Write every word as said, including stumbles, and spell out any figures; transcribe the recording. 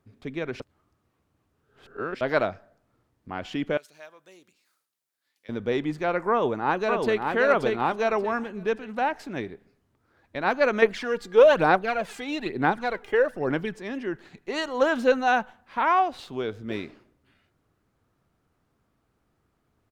to get a sheep. I gotta, my sheep has to have a baby. And the baby's got to grow, and I've got to take care of it, and I've got to worm it and dip it and vaccinate it. And I've got to make sure it's good, and I've got to feed it, and I've got to care for it. And if it's injured, it lives in the house with me.